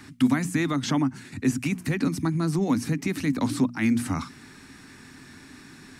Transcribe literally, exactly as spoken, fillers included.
Du weißt selber, schau mal, es geht, fällt uns manchmal so, es fällt dir vielleicht auch so einfach.